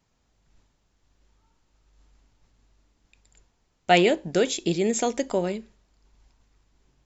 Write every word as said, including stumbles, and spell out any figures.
поет дочь ирины салтыковой